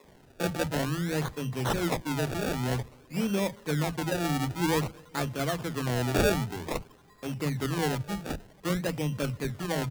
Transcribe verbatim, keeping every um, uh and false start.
Se proponen las competencias investigatorias y uno de materiales dirigidos al trabajo con adolescentes. El contenido de la cita cuenta con perspectiva